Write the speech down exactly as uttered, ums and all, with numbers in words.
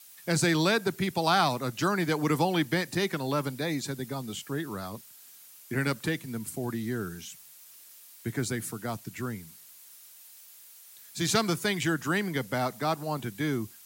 as they led the people out, a journey that would have only been taken eleven days had they gone the straight route, it ended up taking them forty years because they forgot the dream. See, some of the things you're dreaming about, God wanted to do